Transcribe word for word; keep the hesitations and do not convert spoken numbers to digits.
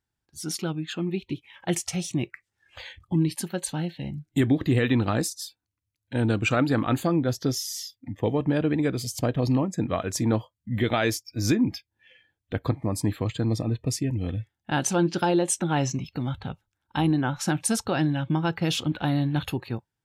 Das ist, glaube ich, schon wichtig. Als Technik, um nicht zu verzweifeln. Ihr Buch Die Heldin reist, äh, da beschreiben Sie am Anfang, dass das, im Vorwort mehr oder weniger, dass es zweitausendneunzehn war, als Sie noch gereist sind. Da konnten wir uns nicht vorstellen, was alles passieren würde. Ja, das waren die drei letzten Reisen, die ich gemacht habe. Eine nach San Francisco, eine nach Marrakesch und eine nach Tokio.